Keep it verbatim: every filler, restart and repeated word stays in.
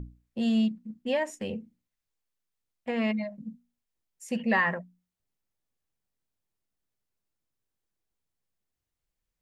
Y, y así. Eh, sí, claro.